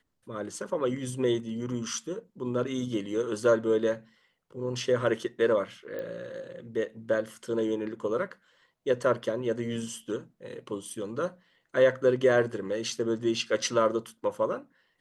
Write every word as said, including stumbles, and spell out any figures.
maalesef, ama yüzmeydi, yürüyüştü. Bunlar iyi geliyor. Özel böyle bunun şey hareketleri var. E, bel fıtığına yönelik olarak yatarken ya da yüzüstü e, pozisyonda ayakları gerdirme, işte böyle değişik açılarda tutma falan.